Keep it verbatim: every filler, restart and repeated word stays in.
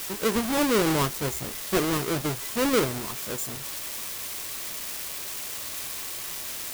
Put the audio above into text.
is a homeomorphism, but not a heliomorphism.